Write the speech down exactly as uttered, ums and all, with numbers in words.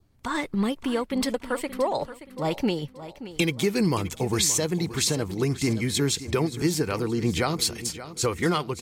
but might be open to the perfect role, like me. In a given month, over seventy percent of LinkedIn users don't visit other leading job sites. So if you're not looking